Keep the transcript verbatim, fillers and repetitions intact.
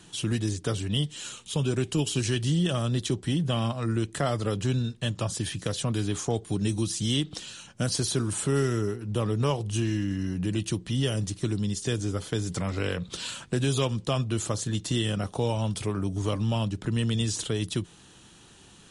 celui des États-Unis, sont de retour ce jeudi en Éthiopie dans le cadre d'une intensification des efforts pour négocier un cessez-le-feu dans le nord du, de l'Éthiopie, a indiqué le ministère des Affaires étrangères. Les deux hommes tentent de faciliter un accord entre le gouvernement du Premier ministre éthiopien